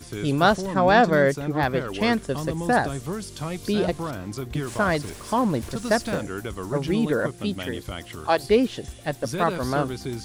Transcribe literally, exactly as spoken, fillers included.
He must, however, to have a chance of success, be a, besides calmly perceptive, a reader of features, audacious at the proper moment.